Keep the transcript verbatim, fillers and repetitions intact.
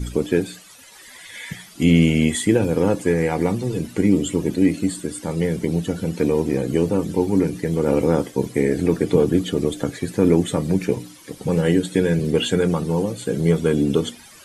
coches. Y sí, la verdad, eh, hablando del Prius, lo que tú dijiste también, que mucha gente lo odia, yo tampoco lo entiendo, la verdad, porque es lo que tú has dicho, los taxistas lo usan mucho. Bueno, ellos tienen versiones más nuevas, el mío es del dos